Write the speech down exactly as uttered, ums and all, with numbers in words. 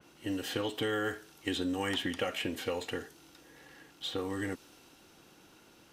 in the filter is a noise reduction filter. So we're going to